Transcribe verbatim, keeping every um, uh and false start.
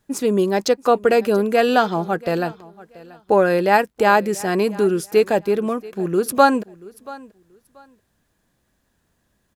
स्विमिंगाचे कपडे घेवन गेल्लों हांव हॉटेलांत, पळयल्यार त्या दिसांनी दुरुस्तेखातीर म्हूण पूलूच बंद!